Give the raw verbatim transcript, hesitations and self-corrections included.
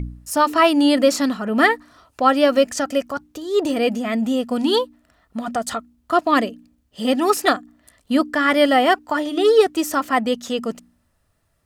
सफाई निर्देशनहरूमा पर्यवेक्षकले कति धेरै ध्यान दिएको नि! म त छक्क परेँ। हेर्नुहोस् न, यो कार्यालय कहिल्यै यति सफा देखिएको